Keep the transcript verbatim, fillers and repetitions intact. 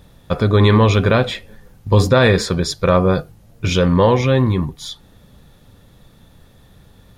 Dlatego nie może grać, bo zdaje sobie sprawę, że może nie móc.